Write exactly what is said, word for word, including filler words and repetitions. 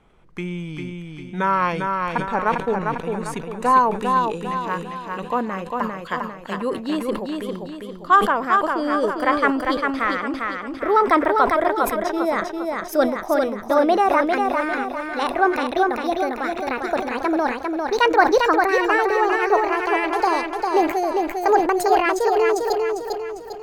ปีนายพัทรพลอายุสิบเก้าปีเองนะคะแล้วก็นายเต่าค่ะอายุยี่สิบหกปีข้อกล่าวหาก็คือกระทำผิดฐานร่วมกันประกอบธุรกิจสินเชื่อส่วนบุคคลโดยไม่ได้รับอนุญาตและร่วมกันเรียกดอกเบี้ยเกินกว่าอัตราที่กฎหมายกำหนดมีการตรวจยึดของกลางได้ด้วยนะคะหกรายการได้แก่หนึ่งคือสมุดบัญชีรายชื่อ